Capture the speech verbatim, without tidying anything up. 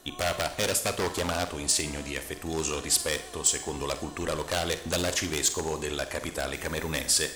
Il Papa era stato chiamato in segno di affettuoso rispetto, secondo la cultura locale, dall'arcivescovo della capitale camerunese,